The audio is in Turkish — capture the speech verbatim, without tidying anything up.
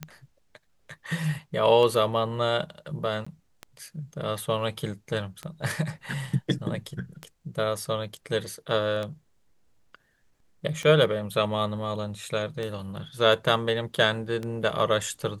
Ya o zamanla ben daha sonra kilitlerim sana. Sana kit, daha sonra kilitleriz. Ee, ya şöyle benim zamanımı alan işler değil onlar. Zaten benim kendim de araştırdığım